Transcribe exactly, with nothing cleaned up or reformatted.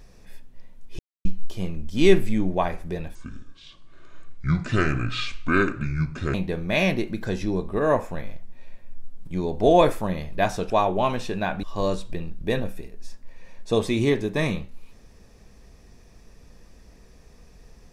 He can give you wife benefits. You can't expect it. You can't demand it because you a girlfriend. You a boyfriend. That's why a woman should not be husband benefits. So see, here's the thing.